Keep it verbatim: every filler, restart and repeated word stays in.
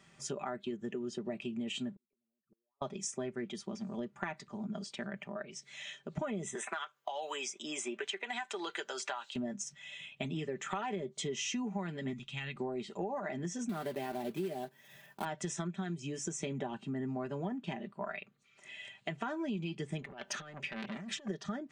also argue that it was a recognition of reality. Slavery just wasn't really practical in those territories. The point is, it's not always easy, but you're going to have to look at those documents and either try to, to shoehorn them into categories or, and this is not a bad idea, uh, to sometimes use the same document in more than one category. And finally, you need to think about time period. Actually, the time